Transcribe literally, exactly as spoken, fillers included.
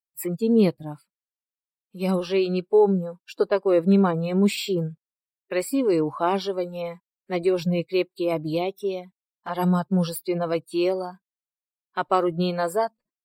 сантиметров. Я уже и не помню, что такое внимание мужчин. Красивые ухаживания, надежные крепкие объятия, аромат мужественного тела. А пару дней назад